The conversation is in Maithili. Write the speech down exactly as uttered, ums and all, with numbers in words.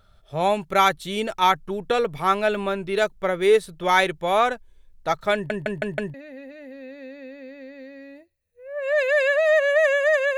हम प्राचीन आ टूटल भाङल मन्दिरक प्रवेश द्वारि पर तखन